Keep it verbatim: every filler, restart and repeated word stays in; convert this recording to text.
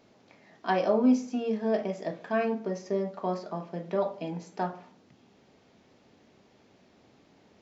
I always see her as a kind person cos of her dog and stuff